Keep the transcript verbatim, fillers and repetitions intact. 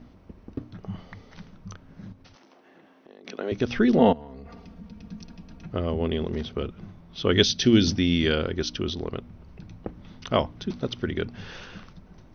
Can I make a three long? Uh, won't even let me split it. So I guess two is the uh, I guess two is the limit. Oh, two, that's pretty good.